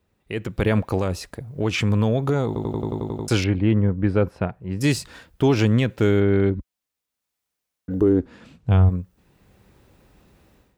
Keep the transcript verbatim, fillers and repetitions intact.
Это прям классика. Очень много, к сожалению, без отца. И здесь тоже нет э, как бы, э,